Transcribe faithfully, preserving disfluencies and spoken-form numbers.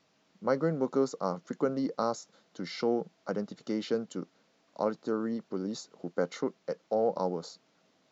migrant workers are frequently asked to show identification to auxiliary police who patrol at all hours